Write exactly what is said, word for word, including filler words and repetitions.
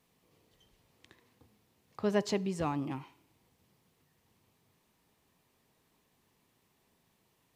Cosa c'è bisogno?